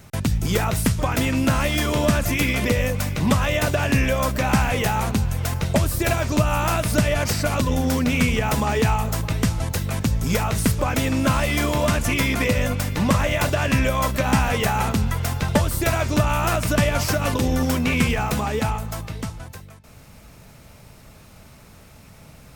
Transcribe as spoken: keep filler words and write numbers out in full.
Я вспоминаю о тебе, моя далекая, о сероглазая шалунья моя. Я вспоминаю о тебе, моя далекая, о сероглазая шалунья моя.